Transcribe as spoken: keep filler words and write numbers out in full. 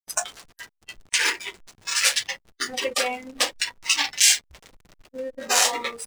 Not again. With the balls.